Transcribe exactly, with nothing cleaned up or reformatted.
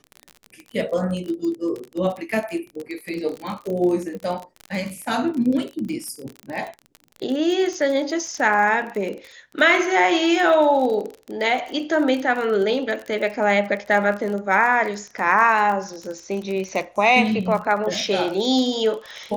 que é banido do, do, do aplicativo porque fez alguma coisa. Então, a gente sabe muito disso, né? Isso, a gente sabe. Mas aí eu, né? E também tava, lembra que teve aquela época que tava tendo vários casos, assim, de sequestro, que Sim, colocavam um verdade. cheirinho.